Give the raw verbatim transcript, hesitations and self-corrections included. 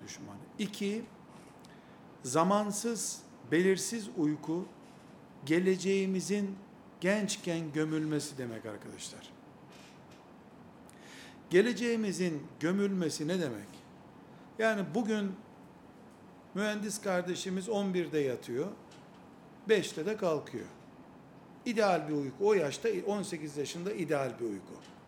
düşmanı. İki, zamansız, belirsiz uyku, geleceğimizin gençken gömülmesi demek arkadaşlar. Geleceğimizin gömülmesi ne demek? Yani bugün mühendis kardeşimiz on birde yatıyor, beşte de kalkıyor. İdeal bir uyku. O yaşta, on sekiz yaşında ideal bir uyku.